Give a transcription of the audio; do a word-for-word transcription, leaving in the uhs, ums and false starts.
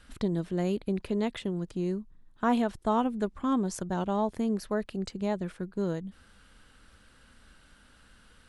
Often of late, in connection with you, I have thought of the promise about all things working together for good.